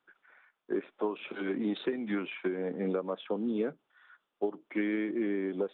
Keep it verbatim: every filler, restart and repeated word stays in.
estos eh, incendios eh, en la Amazonía, porque eh, las